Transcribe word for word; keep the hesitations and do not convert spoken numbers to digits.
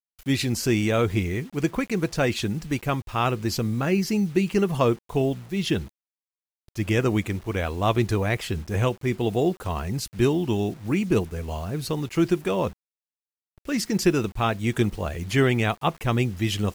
Vision C E O here with a quick invitation to become part of this amazing beacon of hope called Vision. Together we can put our love into action to help people of all kinds build or rebuild their lives on the truth of God. Please consider the part you can play during our upcoming Visionathon.